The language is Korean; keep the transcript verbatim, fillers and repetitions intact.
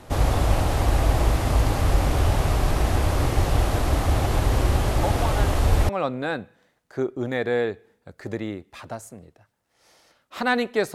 얻는 그 은혜를 그들이 받았습니다. 하나님께서